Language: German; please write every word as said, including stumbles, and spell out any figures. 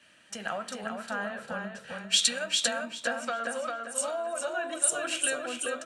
den Autounfall und, und stirbt, stirbt. Das war so, das war so, so, so, nicht so schlimm und so